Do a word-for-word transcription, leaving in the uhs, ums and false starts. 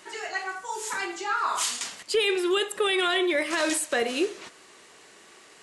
Do it like a full-time job. James, what's going on in your house, buddy?